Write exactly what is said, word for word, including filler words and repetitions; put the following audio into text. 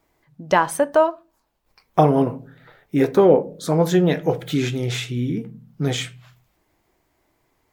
Dá se to? Ano, ano. Je to samozřejmě obtížnější, než